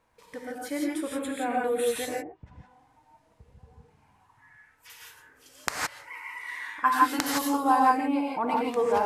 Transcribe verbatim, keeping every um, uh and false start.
দেখতে পাচ্ছেন ছোট ছোট আলু উঠছে। আসলে ছোট বাগানে অনেকগুলো